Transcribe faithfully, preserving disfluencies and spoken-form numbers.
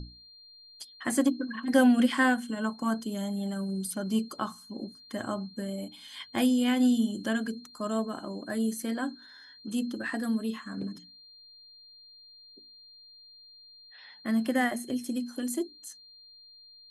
حاسة دي بتبقى حاجة مريحة في العلاقات، يعني لو صديق، أخ، أخت، أب، أي يعني درجة قرابة أو أي صلة، دي بتبقى حاجة مريحة عامة. أنا كده أسئلتي ليك خلصت.